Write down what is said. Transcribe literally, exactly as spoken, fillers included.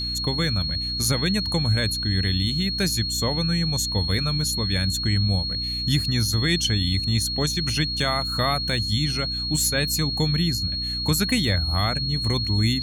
московинами, за винятком грецької релігії та зіпсованої московинами слов'янської мови. Їхні звичаї, їхній спосіб життя, хата, їжа – усе цілком різне. Козаки є гарні, вродливі,